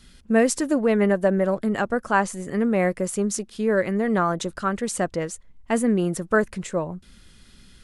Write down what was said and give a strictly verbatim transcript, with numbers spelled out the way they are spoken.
Most of the women of the middle and upper classes in America seem secure in their knowledge of contraceptives as a means of birth control.